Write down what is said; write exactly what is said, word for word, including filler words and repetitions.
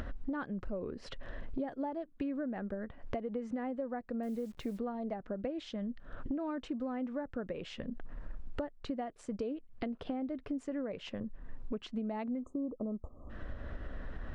not imposed. Yet let it be remembered that it is neither recommended to blind approbation nor to blind reprobation, but to that sedate and candid consideration which the magnitude and importance